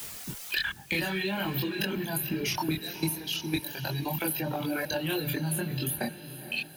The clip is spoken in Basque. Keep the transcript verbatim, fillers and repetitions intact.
Era berean, autodeterminazio eskubideak, giza eskubideak eta demokrazia parlamentarioa defendatzen dituzte.